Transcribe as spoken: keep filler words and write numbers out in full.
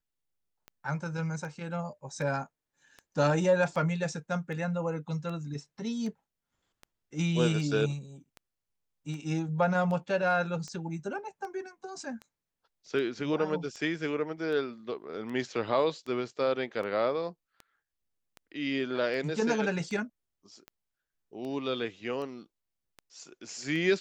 antes del mensajero, o sea, todavía las familias se están peleando por el control del strip y, y, y van a mostrar a los seguritrones también entonces. Sí, seguramente wow. sí, seguramente el, el mister House debe estar encargado. Y la N S A... ¿Qué onda con la Legión? Uh, la Legión... Sí,